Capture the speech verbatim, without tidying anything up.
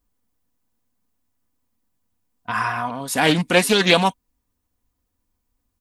Ah, o sea, hay un precio, digamos,